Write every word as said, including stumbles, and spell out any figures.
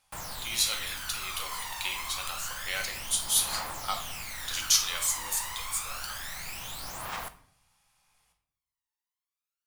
Dieser lehnte jedoch entgegen seiner vorherigen Zusicherung ab und Ritschl erfuhr von dem Vorgang.